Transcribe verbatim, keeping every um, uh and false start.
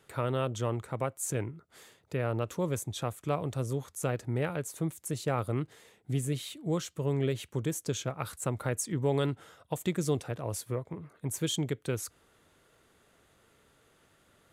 Colonel John Kabat-Zinn. Der Naturwissenschaftler untersucht seit mehr als fünfzig Jahren, wie sich ursprünglich buddhistische Achtsamkeitsübungen auf die Gesundheit auswirken. Inzwischen gibt es